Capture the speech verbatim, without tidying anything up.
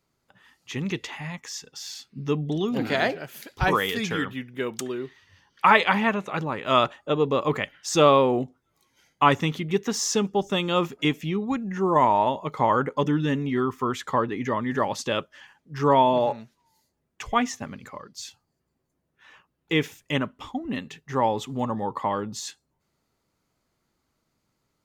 Jin-Gitaxias, the blue. Okay, I, f- I figured you'd go blue. I, I had a th- I like uh, uh okay, so I think you'd get the simple thing of if you would draw a card other than your first card that you draw on your draw step, draw mm-hmm. twice that many cards. If an opponent draws one or more cards,